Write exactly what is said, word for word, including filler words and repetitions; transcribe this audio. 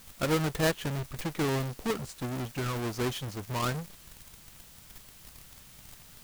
I don't attach any particular importance to these generalizations of mine.